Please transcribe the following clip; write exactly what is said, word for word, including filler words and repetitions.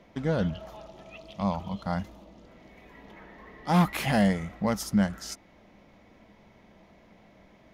Pretty good. Oh, okay. Okay, what's next?